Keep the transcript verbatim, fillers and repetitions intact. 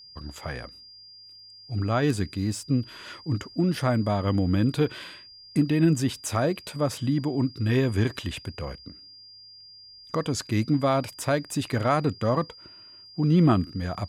Feier. Um leise Gesten und unscheinbare Momente, in denen sich zeigt, was Liebe und Nähe wirklich bedeuten. Gottes Gegenwart zeigt sich gerade dort, wo niemand mehr